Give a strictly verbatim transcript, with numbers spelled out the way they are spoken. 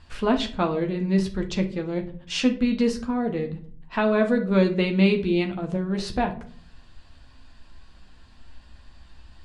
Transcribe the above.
Flesh-colored in this particular should be discarded, however good they may be in other respects.